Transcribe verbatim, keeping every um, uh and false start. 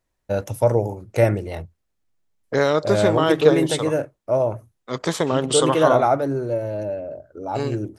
تفرغ كامل يعني. يعني اتفق آه، ممكن معاك تقول لي يعني انت بصراحة. كده اه اتفق معاك ممكن تقول لي كده بصراحة. الالعاب ال- الالعاب مم.